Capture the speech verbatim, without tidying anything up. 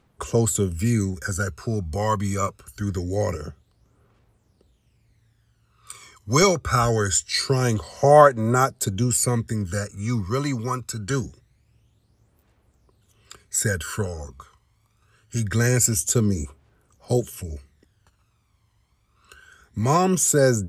closer view as I pull Barbie up through the water. Willpower is trying hard not to do something that you really want to do, said Frog. He glances to me, hopeful. Mom says